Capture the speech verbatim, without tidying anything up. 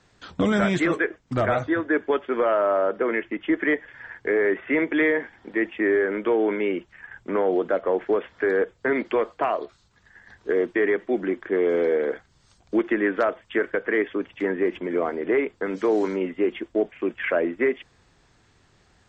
Domnule ministru, ca, de, da, ca pilde pot să vă dau niște cifre uh, simple. Deci în două mii nouă, dacă au fost uh, în total uh, pe Republic uh, utilizați circa trei sute cincizeci milioane lei, în două mii zece opt sute șaizeci,